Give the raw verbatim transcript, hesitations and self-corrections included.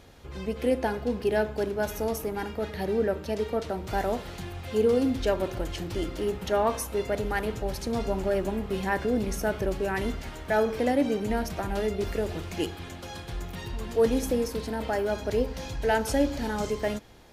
विक्रेतांकु गिरफ करने सह सेमानकठारु लक्षाधिक टंकार हेरोइन जबत करछन्ती। ए ड्रग्स बेपारी माने पश्चिम बंग एवं बिहार निशा द्रव्य आनी राउरकेला विभिन्न स्थान में विक्रय करते। पुलिस यह सूचना पाइबा परे प्लांटसाइड थाना अधिकारी